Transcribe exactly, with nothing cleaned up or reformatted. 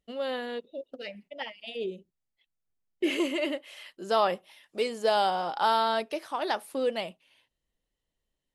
mà không dành cái này. Rồi, bây giờ ờ, cái khói lập phương này